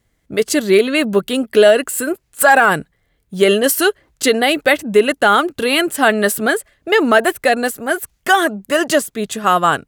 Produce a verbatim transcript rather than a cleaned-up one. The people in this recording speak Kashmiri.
مےٚ چھ ریلوے بکنگ کلرک سٕنز ژران ییٚلہ نہٕ سہ چنئی پیٹھٕ دلہ تام ٹرین ژھانڈنس منٛز مےٚ مدد کرنس منٛز کانٛہہ دلچسپی چھ ہاوان۔